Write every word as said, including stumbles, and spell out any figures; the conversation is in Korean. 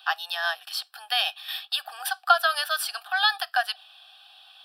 아니냐 이렇게 싶은데 이 공습 과정에서 지금 폴란드까지